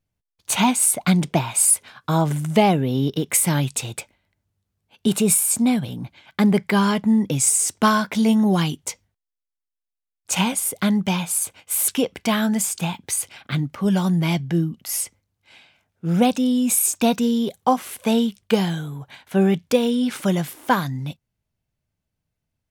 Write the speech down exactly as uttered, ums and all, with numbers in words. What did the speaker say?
Tess and Bess are very excited. It is snowing and the garden is sparkling white. Tess and Bess skip down the steps and pull on their boots. Ready, steady, off they go for a day full of fun.